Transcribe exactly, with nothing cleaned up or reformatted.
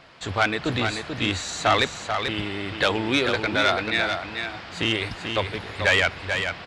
Subhan itu, dis, itu disalib, salib didahului oleh kendaraannya si Taufik Hidayat.